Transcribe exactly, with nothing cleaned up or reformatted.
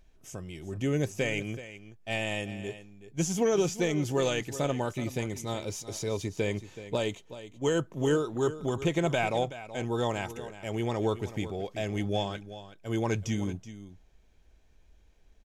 from you. We're doing a thing, and this is one of those things where like it's not a marketing thing, it's not a, a salesy thing. Like we're we're we're we're picking a battle and we're going after it, and we want to work with people, and we want and we want to do